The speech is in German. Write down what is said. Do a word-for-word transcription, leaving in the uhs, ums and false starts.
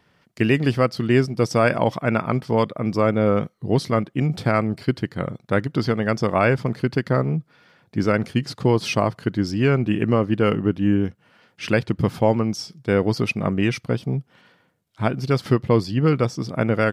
Gelegentlich war zu lesen, das sei auch eine Antwort an seine russlandinternen Kritiker. Da gibt es ja eine ganze Reihe von Kritikern, die seinen Kriegskurs scharf kritisieren, die immer wieder über die schlechte Performance der russischen Armee sprechen. Halten Sie das für plausibel, dass es eine